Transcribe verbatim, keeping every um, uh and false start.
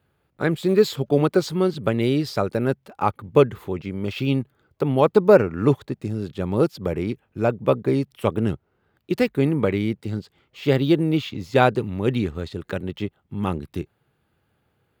أمۍ سٕنٛدِس حکوٗمتَس منٛز بنٛیےٚ سلطنت اکھ بٔڑ فوجی مشیٖن تہٕ معتبر لوٗکھ تہٕ تہنٛز جمٲژ بڑیٛیہِ لگ بگ گٔیہِ ژۄگنہٕ، یِتھے کٔنۍ بڑیٛیہِ تہنٛز شہرٮ۪ن نِش زِیٛادٕ مٲلیہ حٲصِل کرنٕچ منٛگ تہِ۔